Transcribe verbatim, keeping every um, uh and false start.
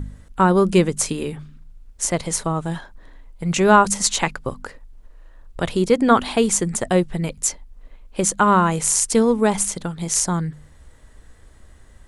"I will give it to you," said his father, and drew out his cheque-book. But he did not hasten to open it. His eyes still rested on his son.